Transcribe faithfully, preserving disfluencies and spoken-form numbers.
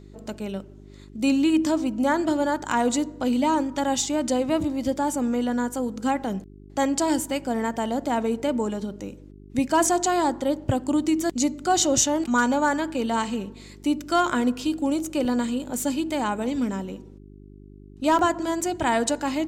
केलं. दिल्ली इथं विज्ञान भवनात आयोजित पहिल्या आंतरराष्ट्रीय जैवविविधता संमेलनाचं उद्घाटन त्यांच्या हस्ते करण्यात आलं. त्यावेळी ते बोलत होते. विकासाच्या यात्रेत प्रकृतीचं जितकं शोषण मानवानं केलं आहे तितकं आणखी कुणीच केलं नाही असंही ते यावेळी म्हणाले. या बातम्यांचे प्रायोजक आहेत